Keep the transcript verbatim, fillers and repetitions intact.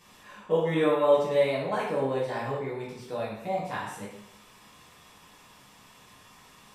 Hope you're doing well today, and like always, I hope your week is going fantastic.